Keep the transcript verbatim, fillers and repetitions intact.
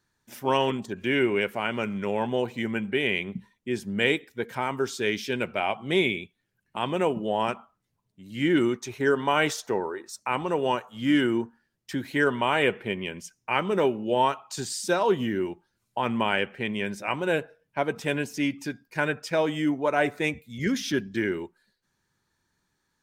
thrown to do if I'm a normal human being is make the conversation about me. I'm going to want you to hear my stories. I'm going to want you to hear my opinions. I'm going to want to sell you on my opinions. I'm going to have a tendency to kind of tell you what I think you should do.